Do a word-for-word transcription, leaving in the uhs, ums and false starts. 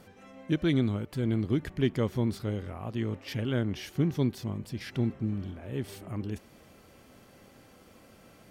Wir bringen heute einen Rückblick auf unsere Radio-Challenge fünfundzwanzig Stunden live anlässlich